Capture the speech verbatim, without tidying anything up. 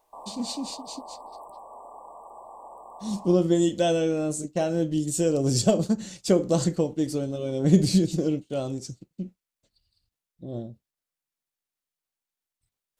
Buna beni ikna eden aslında kendime bilgisayar alacağım. Çok daha kompleks oyunlar oynamayı düşünüyorum şu an için. Ha.